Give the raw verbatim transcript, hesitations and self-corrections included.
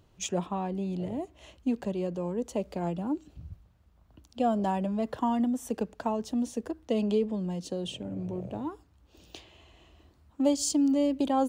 güçlü haliyle yukarıya doğru tekrardan gönderdim ve karnımı sıkıp kalçamı sıkıp dengeyi bulmaya çalışıyorum burada. Ve şimdi biraz